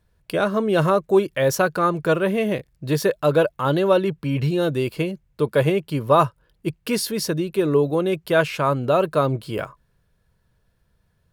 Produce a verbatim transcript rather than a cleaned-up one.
क्या हम यहाँ कोई ऐसा काम कर रहे हैं जिसे अगर आने वाली पीढ़ियाँ देखें तो कहें कि वाह, इक्कीसवीं सदी के लोगों ने क्या शानदार काम किया?